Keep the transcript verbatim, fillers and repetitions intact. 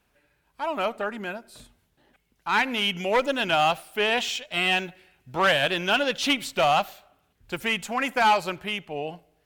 I don't know, thirty minutes. I need more than enough fish and bread and none of the cheap stuff to feed twenty thousand people